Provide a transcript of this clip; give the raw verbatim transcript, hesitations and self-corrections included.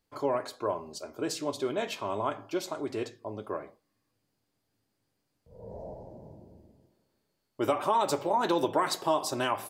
Corax bronze, and for this you want to do an edge highlight just like we did on the grey. With that highlight applied, all the brass parts are now